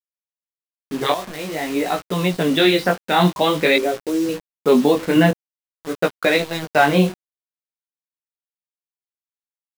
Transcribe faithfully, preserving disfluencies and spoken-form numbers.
गाँव नहीं जाएंगे। अब तुम ही समझो ये सब काम कौन करेगा, कोई नहीं, तो वो फिर ना वो सब करेंगे इंसान ही।